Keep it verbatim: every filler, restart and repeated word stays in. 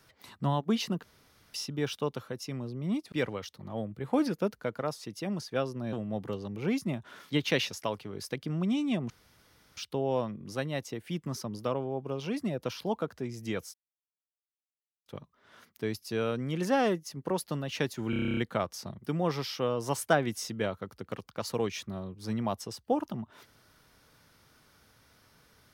Но обычно в себе что-то хотим изменить. Первое, что на ум приходит, это как раз все темы, связанные с новым образом жизни. Я чаще сталкиваюсь с таким мнением, что занятие фитнесом, здоровый образ жизни, это шло как-то из детства. То есть э, нельзя этим просто начать увлекаться. Ты можешь э, заставить себя как-то краткосрочно заниматься спортом,